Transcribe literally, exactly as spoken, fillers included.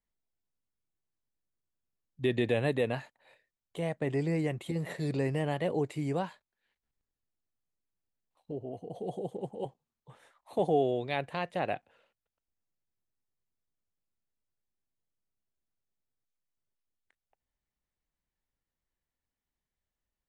เดี๋ยวเดี๋ยวเดี๋ยวนะเดี๋ยวนะแก้ไปเรื่อยๆยันเที่ยงคืนเลยเนี่ยนะได้โอทีป่ะโอ้โหโอ้โหงานท่าจัดอะ